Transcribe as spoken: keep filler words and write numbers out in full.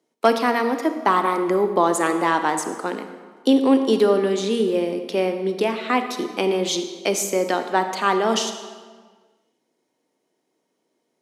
با کلمات برنده و بازنده عوض میکنه. این اون ایدئولوژیه که میگه هر کی انرژی، استعداد و تلاش